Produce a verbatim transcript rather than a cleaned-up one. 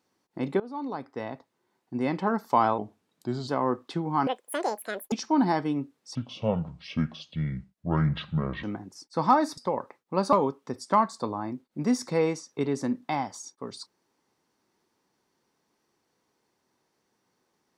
It goes on like that, and the entire file, this is our two hundred each one having six hundred sixty range measurements. So how is it stored? Well, let's code that starts the line. In this case, it is an S for